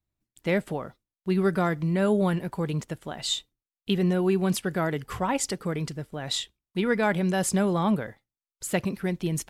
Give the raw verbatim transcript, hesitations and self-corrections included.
Therefore, we regard no one according to the flesh. Even though we once regarded Christ according to the flesh, we regard him thus no longer. Second Corinthians